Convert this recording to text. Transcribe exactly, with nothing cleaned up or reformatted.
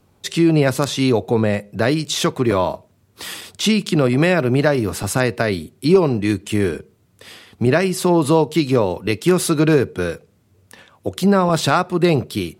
地球に優しいお米、第一食料。地域の夢ある未来を支えたいイオン琉球。未来創造企業レキオスグループ。沖縄シャープ電機。